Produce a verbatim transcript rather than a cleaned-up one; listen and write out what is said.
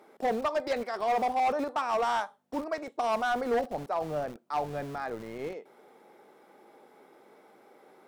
ผมต้องไปเปลี่ยนกับกรปภ.ด้วยหรือเปล่าล่ะคุณก็ไม่ติดต่อมาไม่รู้ผมจะเอาเงินเอาเงินมาเดี๋ยวนี้